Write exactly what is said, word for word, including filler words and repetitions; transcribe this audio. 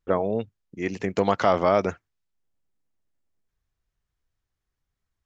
pra um e ele tentou uma cavada.